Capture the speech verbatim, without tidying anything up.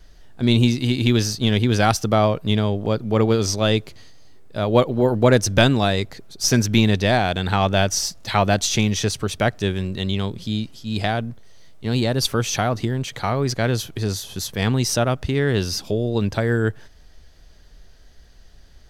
I mean, he, he he was you know he was asked about you know what what it was like, uh, what what it's been like since being a dad, and how that's how that's changed his perspective. And, and you know he he had you know he had his first child here in Chicago. He's got his his, his family set up here. His whole entire